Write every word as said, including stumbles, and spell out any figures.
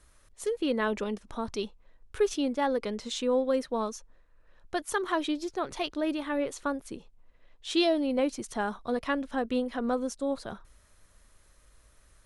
Cynthia now joined the party, pretty and elegant as she always was, but somehow she did not take Lady Harriet's fancy. She only noticed her on account of her being her mother's daughter.